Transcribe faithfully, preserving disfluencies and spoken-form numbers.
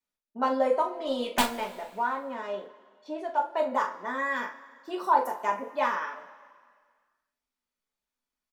มันเลยต้องมีตำแหน่งแบบว่านไงที่จะต้องเป็นด่านหน้าที่คอยจัดการทุกอย่าง